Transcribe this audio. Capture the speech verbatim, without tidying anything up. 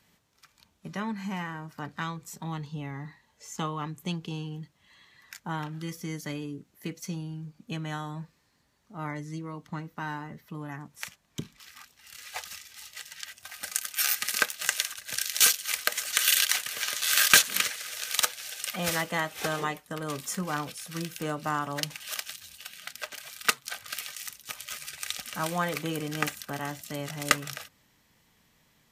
It don't have an ounce on here, so I'm thinking um, this is a fifteen milliliters or zero point five fluid ounce. And I got the like the little two ounce refill bottle. I wanted bigger than this, but I said, hey,